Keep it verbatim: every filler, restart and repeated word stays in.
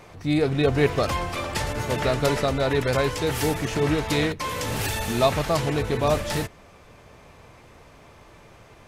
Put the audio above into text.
की अगली अपडेट पर इस वक्त जानकारी सामने आ रही है। बहराइच से दो किशोरियों के लापता होने के बाद